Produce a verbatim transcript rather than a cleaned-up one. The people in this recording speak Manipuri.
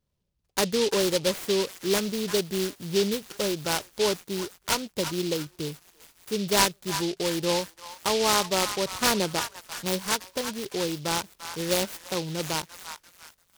ꯑꯗꯨ ꯑꯣꯏꯔꯕꯁꯨ ꯂꯝꯕꯤꯗꯗꯤ ꯌꯨꯅꯤꯛ ꯑꯣꯏꯕ ꯄꯣꯠꯇꯤ ꯑꯝꯇꯗꯤ ꯂꯩꯇꯦ꯫ ꯆꯤꯟꯖꯥꯛꯀꯤꯕꯨ ꯑꯣꯏꯔꯣ, ꯑꯋꯥꯕ ꯄꯣꯊꯥꯅꯕ, ꯉꯥꯏꯍꯥꯛꯇꯪꯒꯤ ꯑꯣꯏꯕ ꯔꯦꯁꯠ ꯇꯧꯅꯕ